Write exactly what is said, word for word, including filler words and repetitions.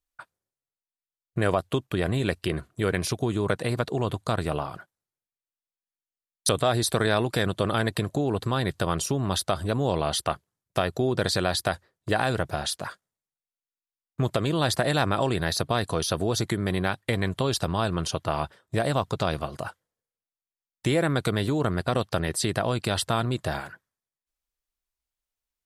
Ne ovat tuttuja niillekin, joiden sukujuuret eivät ulotu Karjalaan. Sotahistoriaa lukenut on ainakin kuullut mainittavan Summasta ja Muolaasta, tai Kuuterselästä ja Äyräpäästä. Mutta millaista elämä oli näissä paikoissa vuosikymmeninä ennen toista maailmansotaa ja evakkotaivalta? Tiedämmekö me juuremme kadottaneet siitä oikeastaan mitään?